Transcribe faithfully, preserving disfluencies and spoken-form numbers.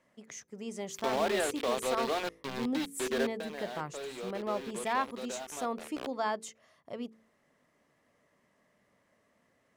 que dizem estar numa situação de medicina de catástrofe. Manuel Pizarro diz que são dificuldades habituais